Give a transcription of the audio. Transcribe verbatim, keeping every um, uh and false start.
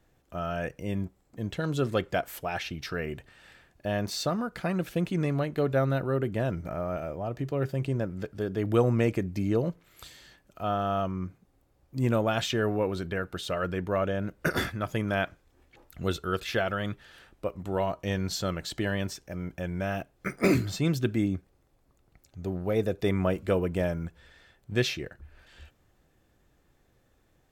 uh, in in terms of like that flashy trade. And some are kind of thinking they might go down that road again. Uh, a lot of people are thinking that th- they will make a deal. Um, you know, last year, what was it, Derek Brassard they brought in? Nothing that was earth-shattering, but brought in some experience. And, and that seems to be the way that they might go again this year.